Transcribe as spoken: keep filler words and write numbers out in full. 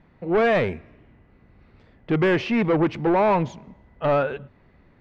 way to Beersheba, which belongs uh,